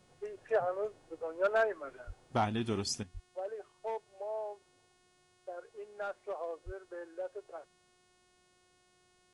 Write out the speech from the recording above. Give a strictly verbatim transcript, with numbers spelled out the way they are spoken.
که هنوز به دنیا نیومدن. بله درسته. ولی خب ما در این نسل حاضر به علت